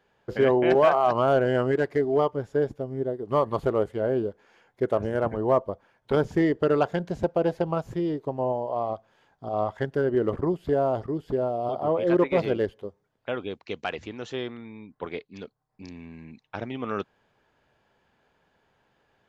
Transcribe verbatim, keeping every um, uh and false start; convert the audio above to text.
Decía, guau, madre mía, mira qué guapa es esta, mira. que-". No, no se lo decía a ella, que también era muy guapa. Entonces sí, pero la gente se parece más, sí, como a, a gente de Bielorrusia, Rusia, a, Joder, pues a fíjate europeos del que, esto. claro, que, que pareciéndose, mm, porque no- mm, ahora mismo no lo